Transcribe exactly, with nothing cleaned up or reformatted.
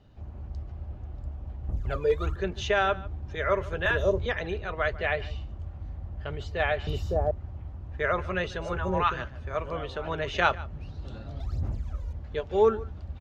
لما يقول كنت شاب في عرفنا يعني أربعة عشر خمسة عشر، في عرفنا يسمونها مراهق، في عرفهم يسمونها شاب. يقول